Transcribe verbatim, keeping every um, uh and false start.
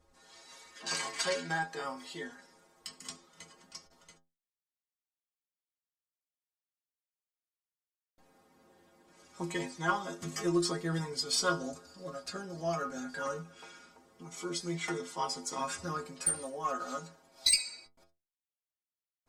And I'll tighten that down here. Okay, now that it looks like everything's assembled, I want to turn the water back on. I'm going to first make sure the faucet's off. Now I can turn the water on.